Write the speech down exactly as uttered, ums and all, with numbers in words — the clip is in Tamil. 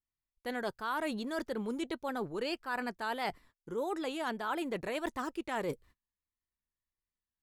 தன்னோட காரை இன்னொருத்தர் முந்திட்டு போன ஒரே காரணத்தால ரோட்லயே அந்த ஆள இந்த டிரைவர் தாக்கிட்டாரு.